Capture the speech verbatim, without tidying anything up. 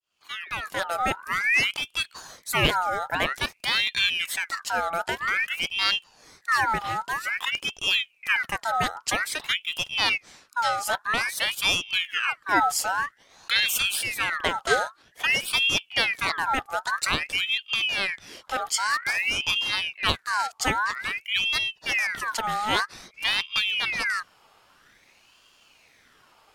Sau đó, bạn thiết kế em sẽ thị trường đối tác của Việt Nam. Khi mình hướng tới phát triển Việt Nam, các thành viên trong xuất hiện của Việt Nam, người rất mấy số số và một số cơ sở sử dụng đầu tư, phát hành ít cần phải đối mặt với tất cả của những ngân hàng, thậm chí tới những ngân hàng đầu tư trong các năm lưu hành hai nghìn hai mươi và mấy năm hàng.